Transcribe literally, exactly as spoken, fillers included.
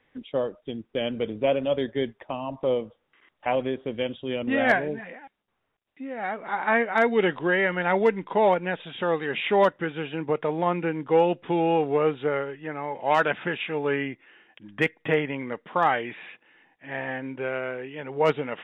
chart since then, but is that another good comp of how this eventually unravels? Yeah, yeah, I, I would agree. I mean, I wouldn't call it necessarily a short position, but the London gold pool was, uh, you know, artificially dictating the price, and uh, you know, it wasn't a